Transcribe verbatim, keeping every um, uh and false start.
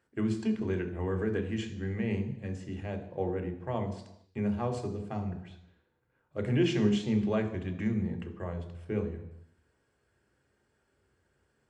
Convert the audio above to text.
It was stipulated, however, that he should remain, as he had already promised, in the house of the founders, a condition which seemed likely to doom the enterprise to failure.